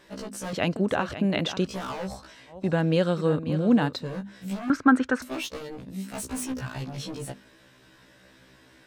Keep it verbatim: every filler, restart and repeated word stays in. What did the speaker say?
Ein Gutachten entsteht ja auch über mehrere Monate. Wie muss man sich das vorstellen? Was passiert da eigentlich in dieser